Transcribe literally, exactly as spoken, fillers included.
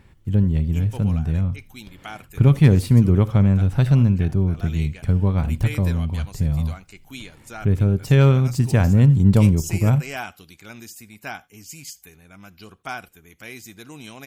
이런 이야기를 했었는데요. 그렇게 열심히 노력하면서 사셨는데도 되게 결과가 안타까운 것 같아요. 그래서 채워지지 않은 인정 욕구가